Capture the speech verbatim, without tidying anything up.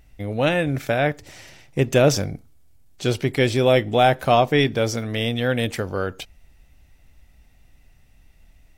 when in fact it doesn't. Just because you like black coffee doesn't mean you're an introvert.